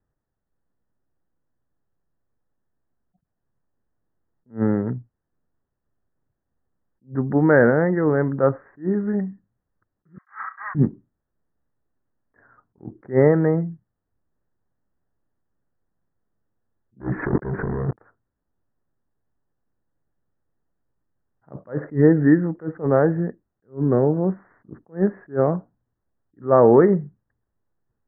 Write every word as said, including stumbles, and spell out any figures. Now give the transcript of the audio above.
Hum. Do Boomerang eu lembro da Sylvie, o Kenny. Deixa eu pensar. Rapaz, que revive o personagem, eu não vou conhecer, ó. Laoi?